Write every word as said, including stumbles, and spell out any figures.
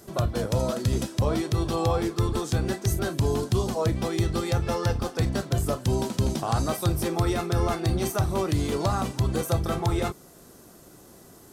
Бабі Голі, ой, дуду, ой, дуду, женитись не буду. Ой, поїду я далеко, та й тебе забуду. А на сонці моя мила нині загоріла. Буде завтра моя